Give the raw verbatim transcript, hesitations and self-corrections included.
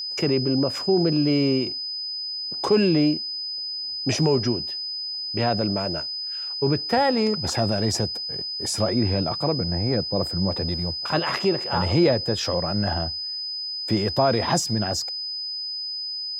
بالمفهوم اللي كلي مش موجود بهذا المعنى، وبالتالي بس هذا ليست إسرائيل هي الأقرب، أن هي الطرف المعتدي اليوم. خل أحكي لك آه. يعني هي تشعر أنها في إطار حسم عسكري